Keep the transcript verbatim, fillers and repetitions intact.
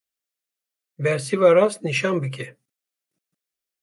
Bersiva rast nîşan bike.